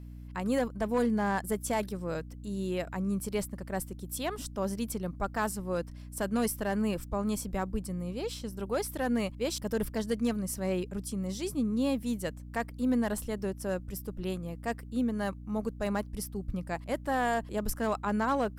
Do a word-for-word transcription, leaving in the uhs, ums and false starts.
Они довольно затягивают, и они интересны как раз-таки тем, что зрителям показывают, с одной стороны, вполне себе обыденные вещи, с другой стороны, вещи, которые в каждодневной своей рутинной жизни не видят, как именно расследуется преступление, как именно могут поймать преступника. Это, я бы сказала, аналог